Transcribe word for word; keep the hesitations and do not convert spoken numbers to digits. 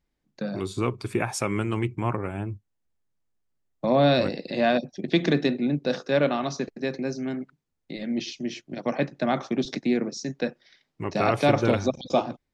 ده بالظبط، في احسن منه مية مرة يعني. هو و- هي فكرة ان انت اختيار العناصر ديت لازما، يعني مش مش فرحتي انت معاك فلوس كتير، بس انت ما تع- بتعرفش تعرف تديرها. توظفها صح.